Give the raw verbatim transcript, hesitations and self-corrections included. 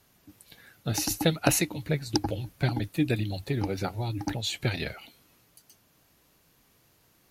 Un système assez complexe de pompes permettait d'alimenter le réservoir du plan supérieur.